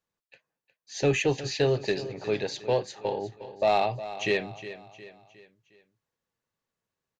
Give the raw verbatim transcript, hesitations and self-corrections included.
Social facilities include a sports hall, bar, gym.